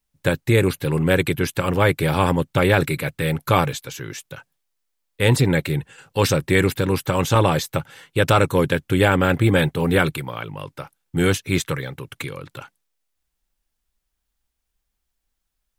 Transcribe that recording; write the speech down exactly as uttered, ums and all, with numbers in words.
että tiedustelun merkitystä on vaikea hahmottaa jälkikäteen kahdesta syystä. Ensinnäkin osa tiedustelusta on salaista ja tarkoitettu jäämään pimentoon jälkimaailmalta, myös historiantutkijoilta.